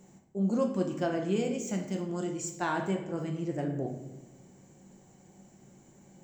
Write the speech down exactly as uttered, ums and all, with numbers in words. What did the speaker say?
Un gruppo di cavalieri sente rumore di spade provenire dal boh.